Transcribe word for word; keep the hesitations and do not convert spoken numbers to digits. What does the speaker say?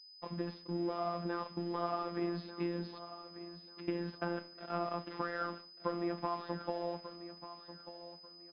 This love, now love is is is a, a prayer from the Apostle Paul. From the Apostle Paul. From the